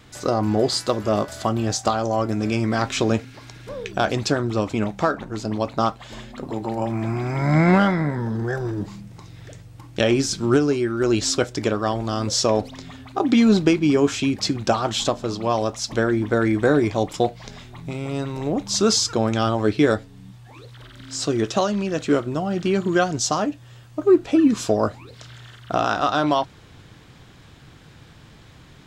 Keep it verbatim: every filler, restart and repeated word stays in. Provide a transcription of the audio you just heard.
It's, uh, most of the funniest dialogue in the game, actually. Uh, in terms of, you know, partners and whatnot. Go, go, go, go. Yeah, he's really, really swift to get around on, so abuse Baby Yoshi to dodge stuff as well. That's very, very, very helpful. And what's this going on over here? So you're telling me that you have no idea who got inside? What do we pay you for? Uh, I'm off.